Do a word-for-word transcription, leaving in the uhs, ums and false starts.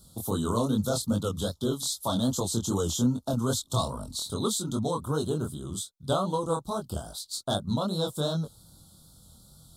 for your own investment objectives, financial situation, and risk tolerance. To listen to more great interviews, download our podcasts at Money F M.